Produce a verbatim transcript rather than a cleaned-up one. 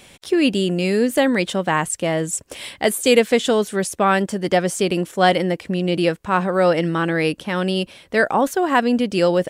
Q E D News, I'm Rachel Vasquez. As state officials respond to the devastating flood in the community of Pajaro in Monterey County, they're also having to deal with